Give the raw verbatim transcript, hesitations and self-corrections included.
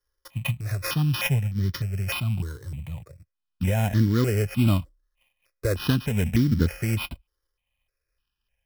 You have some sort of nativity somewhere in the building. Yeah, and really, it's, you know, that sense of it being the feast